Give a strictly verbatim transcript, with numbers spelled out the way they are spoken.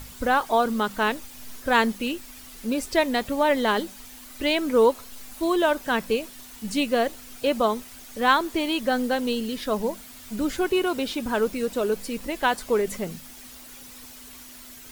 प्रा और मकान, क्रांति, मिस्टर नटवरलाल, प्रेम रोग, फूल और कांटे, जिगर এবং রাম তেরি গঙ্গা মেইলি সহ দুশোটিরও বেশি ভারতীয় চলচ্চিত্রে কাজ করেছেন।